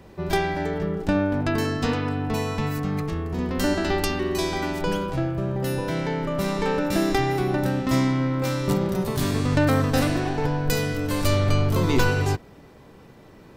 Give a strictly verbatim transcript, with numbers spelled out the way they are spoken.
Comigo.